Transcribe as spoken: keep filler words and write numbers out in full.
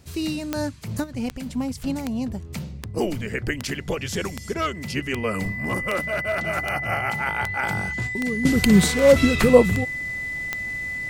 fina, ou de repente mais fina ainda. Ou de repente ele pode ser um grande vilão. Ou ainda, quem sabe, aquela voz...